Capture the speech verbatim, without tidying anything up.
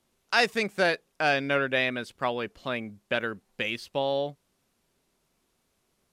I think that uh, Notre Dame is probably playing better baseball